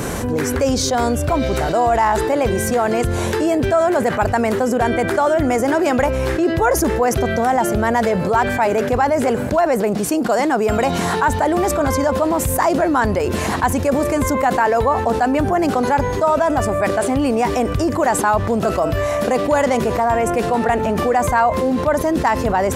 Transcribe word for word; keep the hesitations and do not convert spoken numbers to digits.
PlayStations, computadoras, televisiones y en todos los departamentos durante todo el mes de noviembre y por supuesto toda la semana de Black Friday que va desde el jueves veinticinco de noviembre hasta el lunes conocido como Cyber Monday. Así que busquen su catálogo o también pueden encontrar todas las ofertas en línea en i curazao punto com. Recuerden que cada vez que compran en Curazao un porcentaje va a